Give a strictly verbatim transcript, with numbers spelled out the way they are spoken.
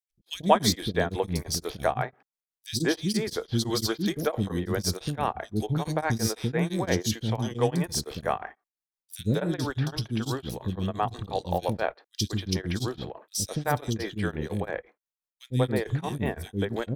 Why do you stand looking into the sky? This Jesus, who was received up from you into the sky, will come back in the same way as you saw him going into the sky. Then they returned to Jerusalem from the mountain called Olivet, which is near Jerusalem, a Sabbath day's journey away. When they had come in, they went